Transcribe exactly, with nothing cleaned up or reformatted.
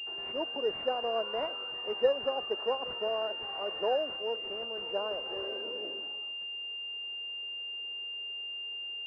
He'll put a shot on net. It goes off the crossbar. A goal for Cameron Giles.